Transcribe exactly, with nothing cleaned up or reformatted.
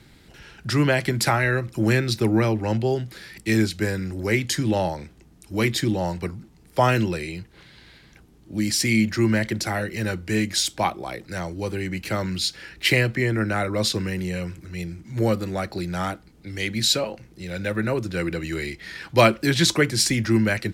Drew McIntyre wins the Royal Rumble. It has been way too long, way too long, but finally we see Drew McIntyre in a big spotlight. Now, whether he becomes champion or not at WrestleMania, I mean, more than likely not. Maybe so. You know, never know with the W W E. But it was just great to see Drew McIntyre